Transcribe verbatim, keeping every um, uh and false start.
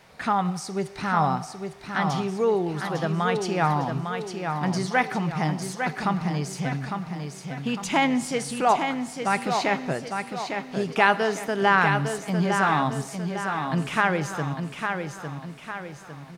comes with power, comes with power and he rules and with, he a mighty rules with a mighty arm, and his recompense accompanies him. accompanies him. He tends his flock his like, flock, a shepherd. like a shepherd. He gathers the lambs in his arms and carries them and carries them and carries them and carries them.